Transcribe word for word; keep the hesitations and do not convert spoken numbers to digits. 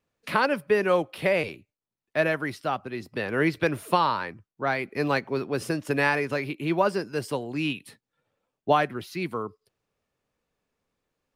kind of been okay at every stop that he's been, or he's been fine, right? And like with, with Cincinnati, it's like he, he wasn't this elite wide receiver.